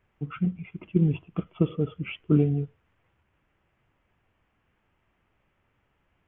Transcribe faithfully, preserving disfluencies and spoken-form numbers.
повышение эффективности процесса осуществления